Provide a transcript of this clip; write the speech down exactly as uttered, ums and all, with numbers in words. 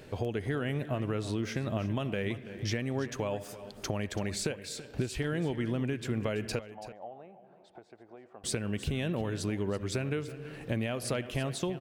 hold a hearing on the resolution on Monday, January twelfth, twenty twenty-six. This hearing will be limited to invited testimony only, specifically from Senator McKeon or his legal representative, and the outside counsel